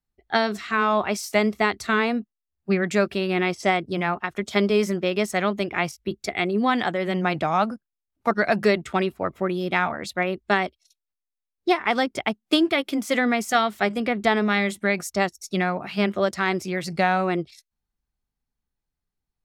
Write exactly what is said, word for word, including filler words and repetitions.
of how I spend that time. We were joking and I said, you know, after ten days in Vegas, I don't think I speak to anyone other than my dog for a good twenty-four, forty-eight hours, right? But yeah, I like to, I think I consider myself, I think I've done a Myers-Briggs test, you know, a handful of times years ago. And